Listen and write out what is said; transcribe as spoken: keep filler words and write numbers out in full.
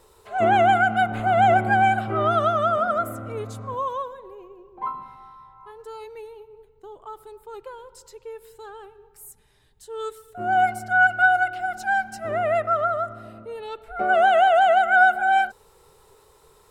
To give thanks, to things done by the kitchen table in a prayer of